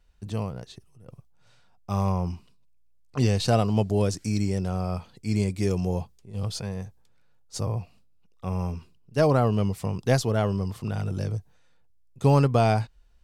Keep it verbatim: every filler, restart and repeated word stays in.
join that shit, whatever. Um, yeah, shout out to my boys Edie and uh Edie and Gilmore. You know what I'm saying? So, um, that's what I remember from. That's what I remember from nine eleven. Going to buy.